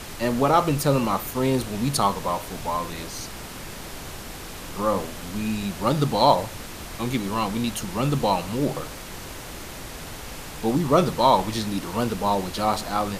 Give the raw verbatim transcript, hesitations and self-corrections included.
And what I've been telling my friends when we talk about football is, bro, we run the ball. Don't get me wrong, we need to run the ball more. But we run the ball. We just need to run the ball with Josh Allen